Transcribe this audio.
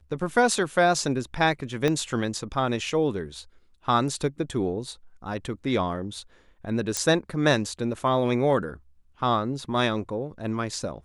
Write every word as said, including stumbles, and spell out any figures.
The professor fastened his package of instruments upon his shoulders. Hans took the tools, I took the arms, and the descent commenced in the following order: Hans, my uncle, and myself.